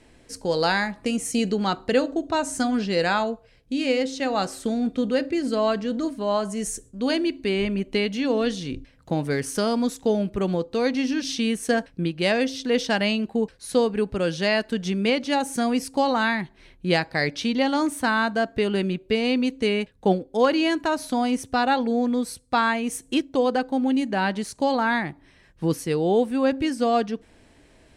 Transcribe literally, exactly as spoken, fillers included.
escolar tem sido uma preocupação geral e este é o assunto do episódio do Vozes do M P M T de hoje. Conversamos com o promotor de justiça, Miguel Schlecharenko, sobre o projeto de mediação escolar e a cartilha lançada pelo M P M T com orientações para alunos, pais e toda a comunidade escolar. Você ouve o episódio